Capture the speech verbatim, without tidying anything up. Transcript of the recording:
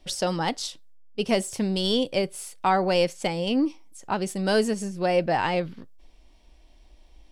so much, because to me, it's our way of saying, it's obviously Moses' way, but I've